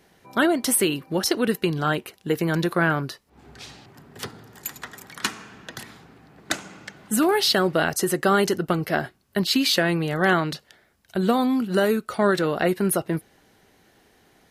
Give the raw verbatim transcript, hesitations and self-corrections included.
I went to see what it would have been like living underground. Zora Shelbert is a guide at the bunker, and she's showing me around. A long, low corridor opens up in